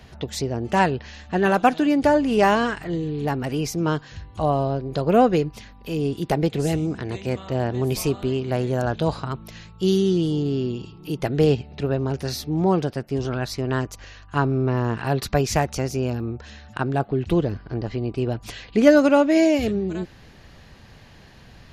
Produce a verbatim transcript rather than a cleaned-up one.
occidental. En la part oriental hi ha la marisma d'Ogrove i, i també trobem en aquest municipi la illa de la Toja i, i també trobem altres molts atractius relacionats amb eh, els paisatges i amb, amb la cultura, en definitiva. L'illa d'Ogrove